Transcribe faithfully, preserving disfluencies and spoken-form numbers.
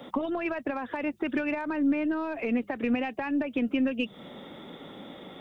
cómo iba a trabajar este programa, al menos en esta primera tanda, que entiendo que